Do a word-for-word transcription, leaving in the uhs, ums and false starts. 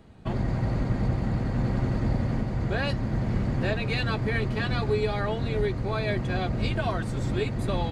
But then again, up here in Canada, we are only required to have eight hours of sleep, so